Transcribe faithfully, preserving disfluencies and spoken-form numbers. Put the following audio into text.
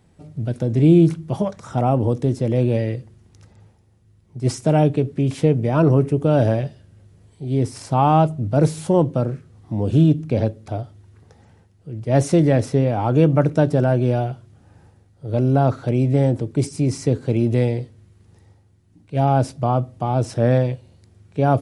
बतदरीज बहुत ख़राब होते चले गए। जिस तरह के पीछे बयान हो चुका है, ये सात बरसों पर मुहीत कहत था। जैसे जैसे आगे बढ़ता चला गया, गल्ला ख़रीदें तो किस चीज़ से ख़रीदें, क्या असबाब पास हैं, क्या